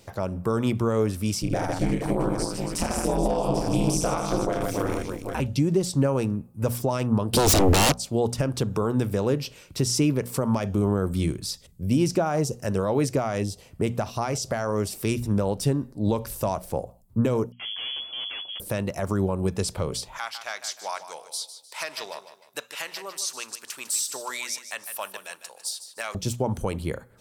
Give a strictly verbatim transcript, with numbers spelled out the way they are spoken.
on Bernie Bros, V C-backed unicorns, Tesla, meme stocks, or Web three. I do this knowing the flying monkeys and bots will attempt to burn the village to save it from my boomer views. These guys, and they're always guys, make the High Sparrows Faith Militant look thoughtful. Note, offend everyone with this post. Hashtag squad goals. Pendulum. The pendulum swings between stories and fundamentals. Now, just one point here.